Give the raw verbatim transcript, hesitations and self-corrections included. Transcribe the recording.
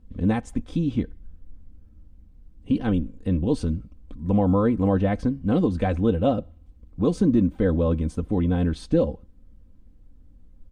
And that's the key here. He, I mean, and Wilson, Lamar Murray, Lamar Jackson, none of those guys lit it up. Wilson didn't fare well against the 49ers still.